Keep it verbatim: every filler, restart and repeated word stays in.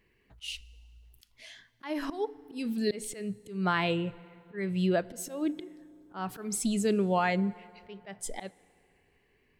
I hope you've listened to my review episode uh, from season one. I think that's ep-